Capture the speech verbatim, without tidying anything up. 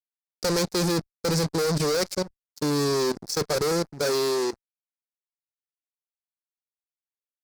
Também teve, por exemplo, One Direction, que separou, daí